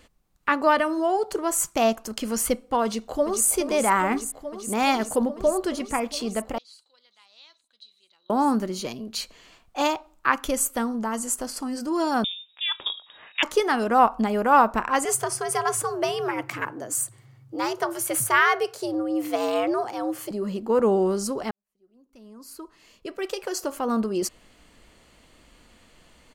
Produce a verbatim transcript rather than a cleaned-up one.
Agora, um outro aspecto que você pode considerar, pode pode né, pode como ponto de partida para a escolha da época de vir a Londres, gente, é a questão das estações do ano. Aqui na, Euro- na Europa, as estações elas são bem marcadas, né? Então, você sabe que no inverno é um frio rigoroso, é um frio intenso. E por que que eu estou falando isso?